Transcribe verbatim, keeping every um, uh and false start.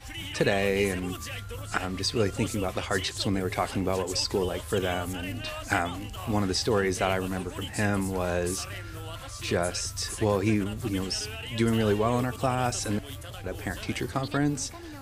today, and I'm just really thinking about the hardships when they were talking about what was school like for them. And um, one of the stories that I remember from him was just, well, he you know was doing really well in our class and at a parent-teacher conference,